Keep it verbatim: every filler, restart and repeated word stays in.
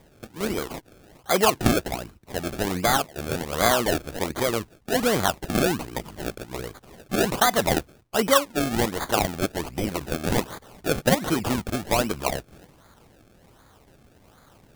Really? I don't see the point. Instead of sitting back and running around as the poor children, we don't have to move to make a difference with it. On top of it, I don't really understand what this means in the looks, especially to find a goal.